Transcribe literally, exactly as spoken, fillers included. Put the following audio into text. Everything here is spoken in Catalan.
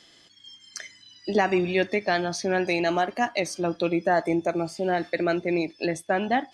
La Biblioteca Nacional de Dinamarca és l'autoritat internacional per mantenir l'estàndard